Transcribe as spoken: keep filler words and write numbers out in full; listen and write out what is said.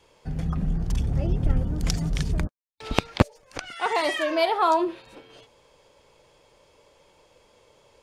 Are you driving faster? Okay, so we made it home.